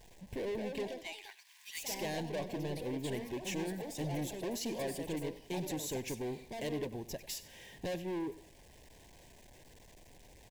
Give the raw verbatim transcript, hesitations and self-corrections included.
Pro, you can scan documents or even a picture and use O C R to turn it into searchable, editable text. Now, if you